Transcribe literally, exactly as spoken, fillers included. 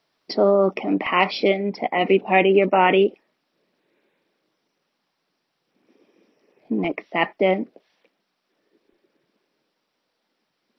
total compassion to every part of your body, and acceptance.